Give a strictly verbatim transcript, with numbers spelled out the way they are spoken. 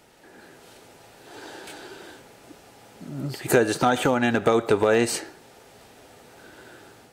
Because it's not showing in about device.